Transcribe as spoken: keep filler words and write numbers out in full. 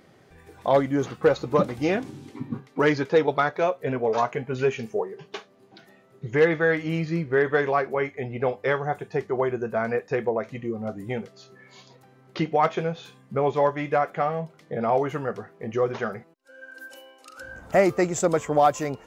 All you do is press the button again, raise the table back up, and it will lock in position for you. Very, very easy, very, very lightweight, and you don't ever have to take the weight of the dinette table like you do in other units. Keep watching us, Mills R V dot com, and always remember, enjoy the journey. Hey, thank you so much for watching.